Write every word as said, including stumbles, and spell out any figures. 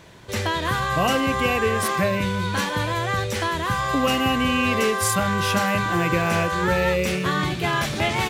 All you get is pain. When I needed sunshine, I got rain. I got rain.